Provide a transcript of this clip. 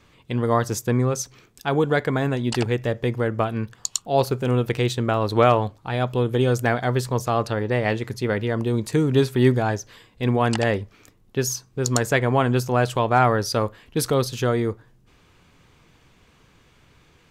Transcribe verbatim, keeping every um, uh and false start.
in regards to stimulus, I would recommend that you do hit that big red button. Also the notification bell as well. I upload videos now every single solitary day. As you can see right here, I'm doing two just for you guys in one day. Just this is my second one in just the last twelve hours, so just goes to show you